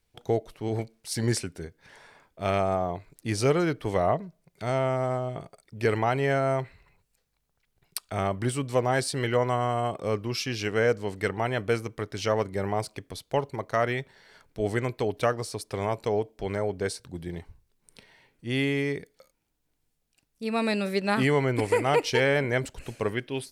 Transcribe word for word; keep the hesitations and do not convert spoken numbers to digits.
отколкото си мислите. А, и заради това а, Германия, а, близо дванайсет милиона души живеят в Германия без да притежават германски паспорт, макар и половината от тях да са в страната от поне от десет години. И Имаме новина. Имаме новина, че немското правителство